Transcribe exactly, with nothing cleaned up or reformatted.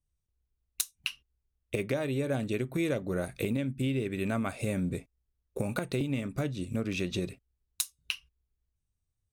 Egaari y'erangi erikwiragura eine emipiira ebiri n'amahembe kwonka teine empagi n'orujegyere.